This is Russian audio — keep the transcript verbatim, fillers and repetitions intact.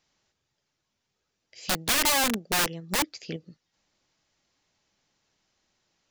федорино горе мультфильм